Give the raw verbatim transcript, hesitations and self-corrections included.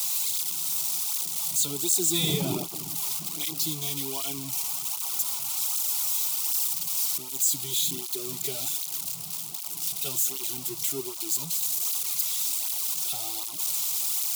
So this is a uh, nineteen ninety-one Mitsubishi Daruka L three hundred turbo diesel. Uh,